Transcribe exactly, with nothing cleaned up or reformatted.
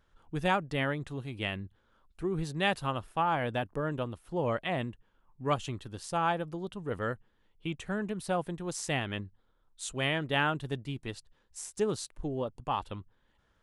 without daring to look again, threw his net on a fire that burned on the floor, and, rushing to the side of the little river, he turned himself into a salmon, swam down to the deepest, stillest pool at the bottom,